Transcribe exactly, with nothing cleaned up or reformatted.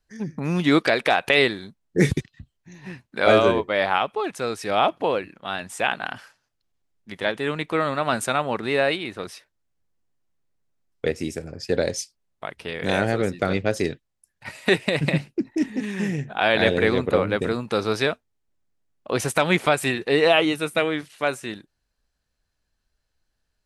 Mm, yuca, Alcatel. ¿Cuál No, sería? pues Apple, socio, Apple. Manzana. Literal tiene un icono de una manzana mordida ahí, socio. Pues sí, se si era eso. Para que vea, Nada, me preguntaba socito. muy fácil. A ver, le Vale, le pregunto, le pregunté. pregunto, socio. Oh, esa está muy fácil. Eh, Ay, esa está muy fácil.